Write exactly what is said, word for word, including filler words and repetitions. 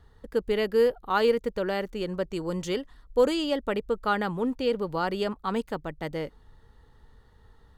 க்குப் பிறகு ஆயிரத்து தொள்ளாயிரத்து எண்பத்தி ஒன்றில் பொறியியல் படிப்புக்கான முன்தேர்வு வாரியம் அமைக்கப்பட்டது.